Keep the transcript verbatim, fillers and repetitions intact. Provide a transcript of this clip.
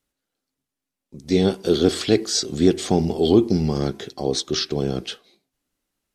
Der Reflex wird vom Rückenmark aus gesteuert.